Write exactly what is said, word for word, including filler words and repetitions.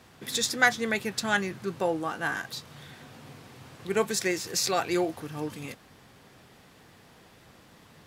Just imagine you're making a tiny little bowl like that. But obviously it's slightly awkward holding it.